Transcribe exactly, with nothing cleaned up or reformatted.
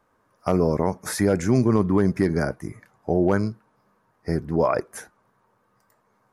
A loro si aggiungono due impiegati, Owen e Dwight.